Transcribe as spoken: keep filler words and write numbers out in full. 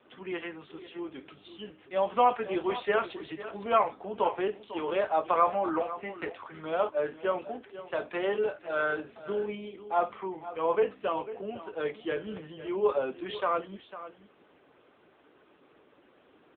tous les réseaux sociaux de Pitchfield. Et en faisant un peu des recherches, j'ai trouvé un compte en fait qui aurait apparemment lancé cette rumeur. Euh, c'est un compte qui s'appelle euh, Zoe Approve. Et en fait c'est un compte euh, qui a mis une vidéo euh, de Charlie